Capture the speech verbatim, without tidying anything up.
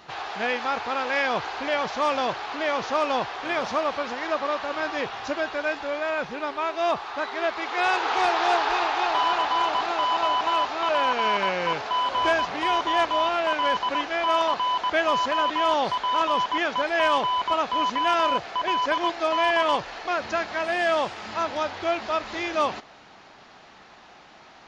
Neymar para Leo, Leo solo, Leo solo, Leo solo, perseguido por Otamendi, se mete dentro del área, hace un amago, la quiere picar, gol, gol, gol, gol, gol, gol, gol, gol, gol. Desvió Diego Alves primero, pero se la dio a los pies de Leo para fusilar el segundo Leo, machaca Leo, aguantó el partido.